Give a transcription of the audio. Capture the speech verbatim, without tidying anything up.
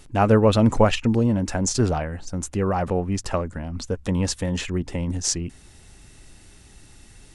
Now there was unquestionably an intense desire, since the arrival of these telegrams, that Phineas Finn should retain his seat.